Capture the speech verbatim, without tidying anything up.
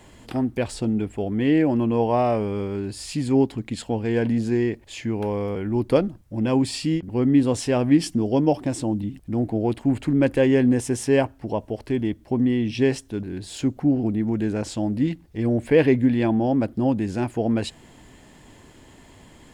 trente personnes de formées. On en aura euh, six autres qui seront réalisées sur euh, l'automne. On a aussi remis en service nos remorques incendie. Donc on retrouve tout le matériel nécessaire pour apporter les premiers gestes de secours au niveau des incendies et on fait régulièrement maintenant des informations.